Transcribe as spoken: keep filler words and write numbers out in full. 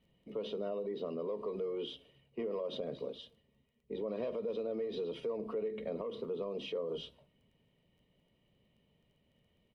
personalities on the local news here in Los Angeles. He's won a half a dozen Emmys as a film critic and host of his own shows.